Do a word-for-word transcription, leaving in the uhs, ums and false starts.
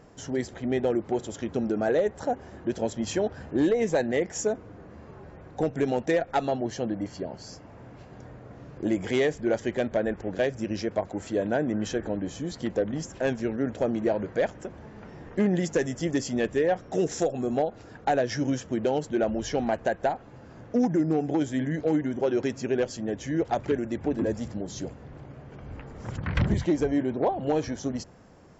sous-exprimé dans le post-scriptum de ma lettre de transmission les annexes complémentaires à ma motion de défiance. Les griefs de l'African Panel Progress dirigé par Kofi Annan et Michel Candesus qui établissent un virgule trois milliard de pertes, une liste additive des signataires conformément à la jurisprudence de la motion Matata où de nombreux élus ont eu le droit de retirer leur signature après le dépôt de la dite motion. Puisqu'ils avaient eu le droit, moi je sollicite